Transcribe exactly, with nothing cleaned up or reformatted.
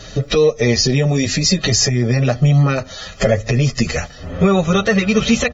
Esto eh, sería muy difícil que se den las mismas características. Nuevos brotes de virus Zika